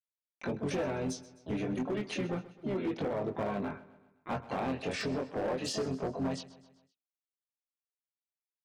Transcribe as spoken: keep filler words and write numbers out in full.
Campos Gerais, região de Curitiba e o litoral do Paraná. À tarde, a chuva pode ser um pouco mais